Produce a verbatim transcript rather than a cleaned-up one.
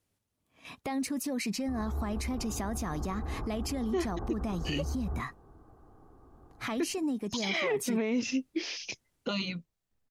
当初就是珍儿怀揣着小脚丫来这里找布袋爷爷的，还是那个电话机。对，